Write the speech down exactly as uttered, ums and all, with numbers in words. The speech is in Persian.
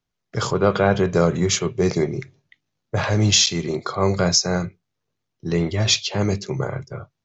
به خدا قدر داریوشو بدونی. به همین شیرین کام قسم لنگش کمه تو مردا.